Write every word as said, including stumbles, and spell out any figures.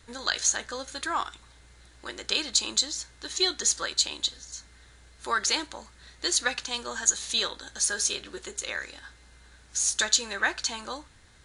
the life cycle of the drawing. When the data changes, the field display changes. For example, this rectangle has a field associated with its area. Stretching the rectangle,